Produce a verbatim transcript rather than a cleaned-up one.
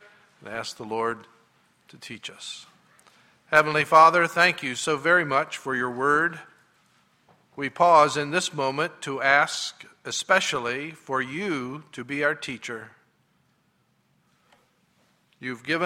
and ask the Lord to teach us. Heavenly Father, thank you so very much for your word. We pause in this moment to ask especially for you to be our teacher. You've given